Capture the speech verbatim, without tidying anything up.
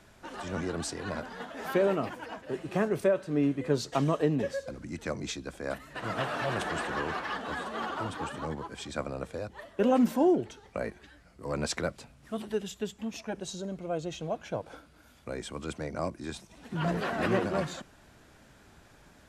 Did you not hear him saying that? Fair enough. But you can't refer to me because I'm not in this. I know, but you tell me she's a fair. How, how am I supposed to know? How am I supposed to know if she's having an affair? It'll unfold. Right. Oh, in the script? No, there's, there's no script. This is an improvisation workshop. Right, so we're just making it up. You just... Mm-hmm. Yeah, yes.